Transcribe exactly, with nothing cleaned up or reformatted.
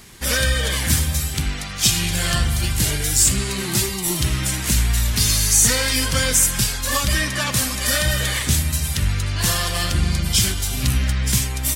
Cine ar fi crezut să iubesc cu atâta putere ca la început?